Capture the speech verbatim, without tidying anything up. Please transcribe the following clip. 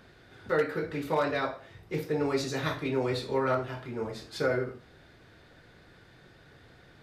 Very quickly find out if the noise is a happy noise or an unhappy noise. So